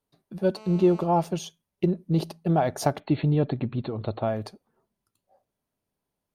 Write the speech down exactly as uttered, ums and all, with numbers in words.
wird in geografisch in nicht immer exakt definierte Gebiete unterteilt.